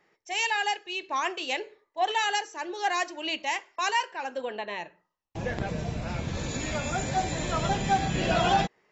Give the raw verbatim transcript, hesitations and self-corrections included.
செயலாளர் பி பாண்டியன், பொருளாளர் சண்முகராஜ் உள்ளிட்ட பலர் கலந்து கொண்டனர்.